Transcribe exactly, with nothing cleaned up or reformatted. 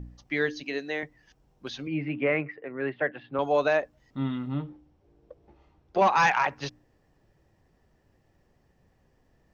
spirits to get in there with some easy ganks and really start to snowball that. Mm-hmm. Well, I, I just